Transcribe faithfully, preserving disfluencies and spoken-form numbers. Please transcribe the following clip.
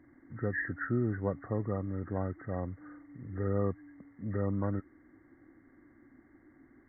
gets to choose what program they'd like um, their their money